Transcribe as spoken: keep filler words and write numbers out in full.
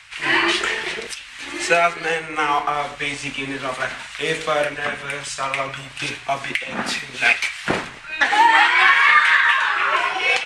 Zelfs men now are basic in it of like, if I never saw a big, I'll be acting like.